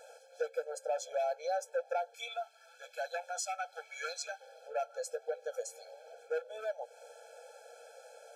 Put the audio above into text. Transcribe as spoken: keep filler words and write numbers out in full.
de que nuestra ciudadanía esté tranquila, de que haya una sana convivencia durante este puente festivo. Dormidemos.